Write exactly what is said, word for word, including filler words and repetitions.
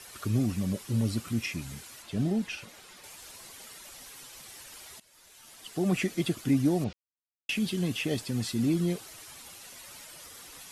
к нужному умозаключению, тем лучше. С помощью этих приемов значительной части населения